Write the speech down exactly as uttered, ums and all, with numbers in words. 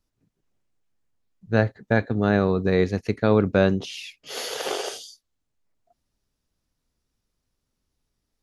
Back back in my old days, I think I would bench